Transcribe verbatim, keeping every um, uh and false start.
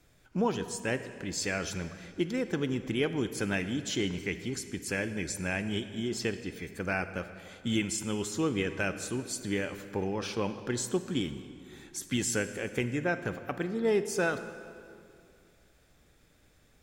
может стать присяжным, и для этого не требуется наличие никаких специальных знаний и сертификатов. Единственное условие – это отсутствие в прошлом преступлений. Список кандидатов определяется